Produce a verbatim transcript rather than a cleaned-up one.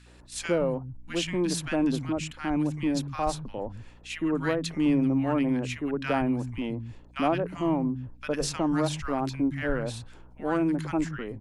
So, wishing to spend as much time with me as possible, she would write to me in the morning that she would dine with me, not at home, but at some restaurant in Paris, or in the country,